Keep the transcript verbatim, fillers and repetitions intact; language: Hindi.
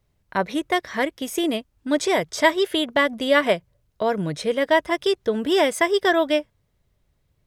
अभी तक हर किसी ने मुझे अच्छा ही फीडबैक दिया है और मुझे लगा था कि तुम भी ऐसा ही करोगे।